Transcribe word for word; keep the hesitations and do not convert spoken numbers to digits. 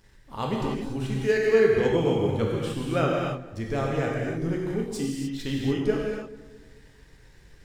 আমি তো খুশিতে একেবারে ডগমগ যখন শুনলাম যেটা আমি এতদিন ধরে খুঁজছি সেই বইটা